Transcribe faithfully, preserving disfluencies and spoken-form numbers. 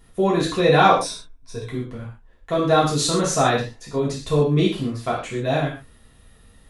"Ford is cleared out," said Cooper. "Gone down to Summerside to go into Tobe Meeking's factory there."